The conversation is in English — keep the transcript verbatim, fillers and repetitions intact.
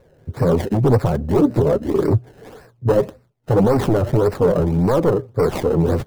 Because even if I did love you, but for the emotion I feel for another person has